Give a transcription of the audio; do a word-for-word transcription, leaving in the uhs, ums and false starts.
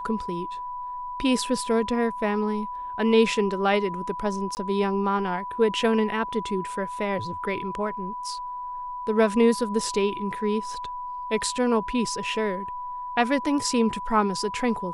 complete. Peace restored to her family, a nation delighted with the presence of a young monarch who had shown an aptitude for affairs of great importance. The revenues of the state increased, external peace assured. Everything seemed to promise a tranquil